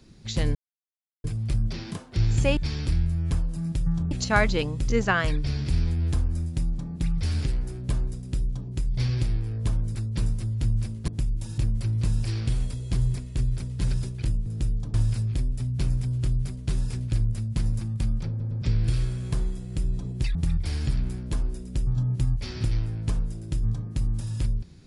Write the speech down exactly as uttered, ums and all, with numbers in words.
Safe charging design.